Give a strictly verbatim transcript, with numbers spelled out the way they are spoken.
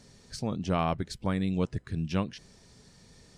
excellent job explaining what the conjunction